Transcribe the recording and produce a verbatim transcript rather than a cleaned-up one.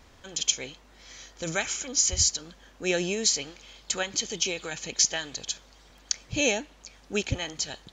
mandatory, the reference system we are using to enter the geographic standard. Here we can enter